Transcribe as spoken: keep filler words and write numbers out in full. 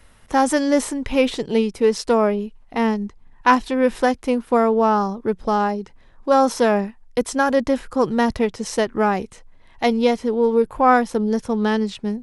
Tazan listened patiently to his story and, after reflecting for a while, replied, "Well, sir, it's not a difficult matter to set right, and yet it will require some little management.